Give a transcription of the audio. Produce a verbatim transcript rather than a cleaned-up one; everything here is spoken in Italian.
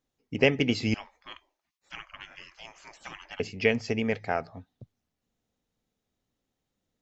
I tempi di sviluppo sono prolungati in funzione delle esigenze di mercato.